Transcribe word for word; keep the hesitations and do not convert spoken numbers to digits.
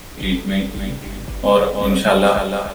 treatment और इंशाल्लाह